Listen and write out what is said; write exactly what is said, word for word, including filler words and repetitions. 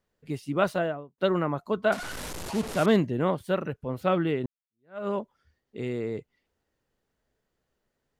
que si vas a adoptar una mascota, justamente, ¿no? Ser responsable en el cuidado, eh,